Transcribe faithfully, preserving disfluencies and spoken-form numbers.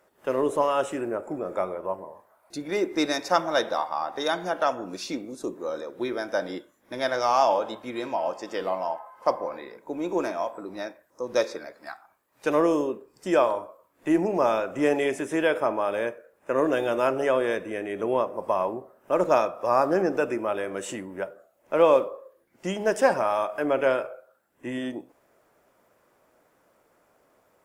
ကျွန်တော်တို့ဆောင်းအားရှိတဲ့များခုခံကာကွယ်သွားမှာပါဒီကနေ့တည်တံချမှတ်လိုက်တာဟာတရားမျှတမှုမရှိဘူးဆိုပြီးတော့လေဝေဖန်တန်ဒီနိုင်ငံတကာရောဒီပြည်တွင်းမှာရောကြဲကြဲလောင်းလောင်းထွက်ပေါ်နေတယ်ကိုမင်းကိုနိုင်ရောဘယ်လိုများသုံးသပ်ချင်လဲခင်ဗျကျွန်တော်တို့ကြည့်အောင်ဒီမှုမှာ D N A စစ်ဆေးတဲ့အခါမှာလည်းကျွန်တော်တို့နိုင်ငံသားနှစ်ယောက်ရဲ့ D N A လုံးဝမပါဘူးနောက်တစ်ခါဘာမျက်မြင်သက်သေမှလည်းမရှိဘူးဗျအဲ့တော့ဒီနှစ်ချက်ဟာအမှန်တန်ဒီ